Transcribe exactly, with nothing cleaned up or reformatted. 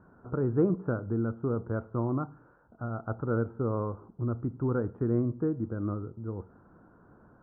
La presenza della sua persona uh, attraverso una pittura eccellente di Bernardo Rossi.